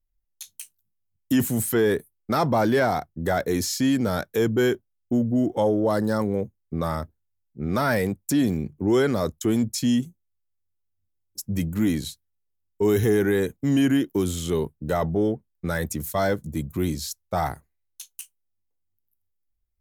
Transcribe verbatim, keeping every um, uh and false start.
Ifufe n'abalị a ga-esi n'ebe ugwu ọwụwa anyanwụ na nineteen ruo na twenty degrees, ohere mmiri ozuzo ga-abụ ninety-five degrees taa.